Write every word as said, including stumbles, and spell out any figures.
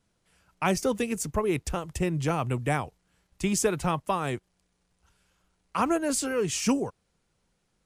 I still think it's probably a top ten job, no doubt. T said a top five. I'm not necessarily sure.